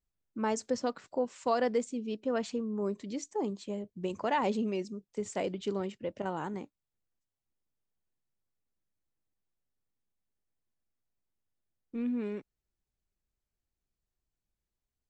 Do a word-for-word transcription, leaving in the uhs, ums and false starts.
Mas o pessoal que ficou fora desse V I P eu achei muito distante. É bem coragem mesmo ter saído de longe pra ir pra lá, né? Uhum.